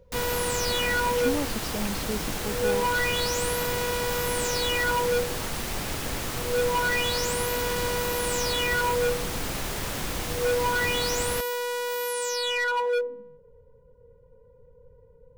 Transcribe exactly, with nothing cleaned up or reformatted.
Почему совсем не светит твой голос?